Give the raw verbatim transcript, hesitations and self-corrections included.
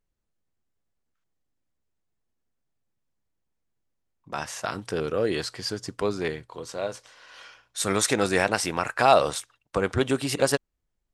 Bastante, bro, y es que esos tipos de cosas son los que nos dejan así marcados. Por ejemplo, yo quisiera hacer